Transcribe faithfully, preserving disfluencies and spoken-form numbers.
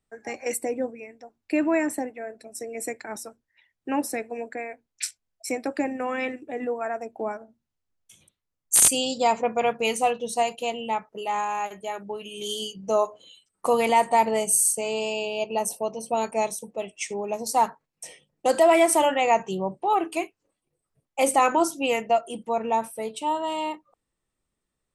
esté lloviendo. ¿Qué voy a hacer yo entonces en ese caso? No sé, como que siento que no es el, el lugar adecuado. Sí, Jafre, pero piénsalo, tú sabes que en la playa, muy lindo, con el atardecer, las fotos van a quedar súper chulas. O sea, no te vayas a lo negativo, porque estamos viendo y por la fecha de